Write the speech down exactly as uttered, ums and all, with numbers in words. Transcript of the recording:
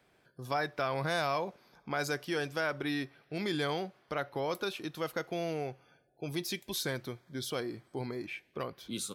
vai estar um real, mas aqui ó, a gente vai abrir um milhão para cotas e tu vai ficar com, com vinte e cinco por cento disso aí por mês. Pronto. Isso.